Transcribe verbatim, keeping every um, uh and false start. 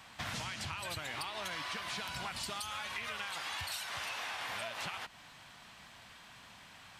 Finds Holiday. Holiday jump shot left side, in and out. Uh, top.